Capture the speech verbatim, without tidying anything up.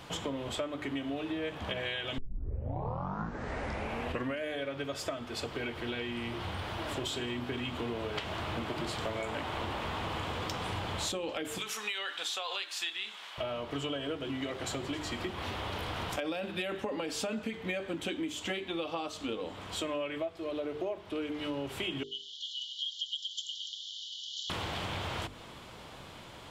Sanno che mia moglie è la mia... Per me era devastante sapere che lei fosse in pericolo e non potesse parlare lei. So I flew from New York to Salt Lake City. Uh, ho preso l'aereo da New York a Salt Lake City. I landed at the airport, my son picked me up and took me straight to the hospital. Sono arrivato all'aeroporto e mio figlio